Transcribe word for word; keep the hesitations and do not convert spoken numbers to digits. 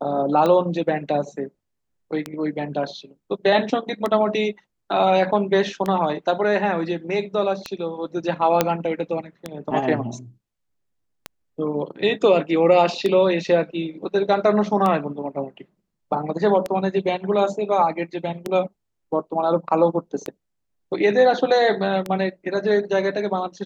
আহ লালন যে ব্যান্ডটা আছে, ওই ওই ব্যান্ডটা আসছিল, তো ব্যান্ড সঙ্গীত মোটামুটি আহ, এখন বেশ শোনা হয়। তারপরে হ্যাঁ, ওই যে মেঘদল আসছিল, ওদের যে হাওয়া গানটা, ওইটা তো অনেক আহ, তোমার হ্যাঁ ফেমাস। হ্যাঁ। তো এই তো আর কি, ওরা আসছিল, এসে আর কি ওদের গানটা আমরা শোনা হয় বন্ধু মোটামুটি। বাংলাদেশে বর্তমানে যে ব্যান্ড গুলো আছে বা আগের যে ব্যান্ড গুলো বর্তমানে আরো ভালো করতেছে, তো এদের আসলে আহ, মানে এরা যে জায়গাটাকে বাংলাদেশে